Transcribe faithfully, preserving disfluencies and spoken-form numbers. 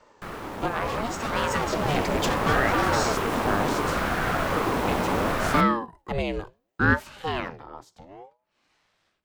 Why is the reason to get which works? So, I mean, offhand, Austin.